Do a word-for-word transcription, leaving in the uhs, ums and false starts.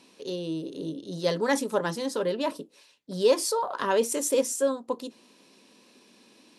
y, y algunas informaciones sobre el viaje. Y eso a veces es un poquito